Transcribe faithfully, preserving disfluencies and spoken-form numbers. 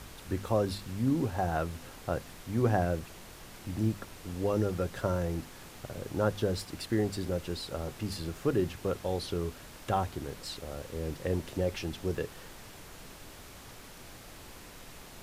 because you have uh, you have unique, one-of-a-kind, uh, not just experiences, not just uh, pieces of footage, but also documents uh, and, and connections with it.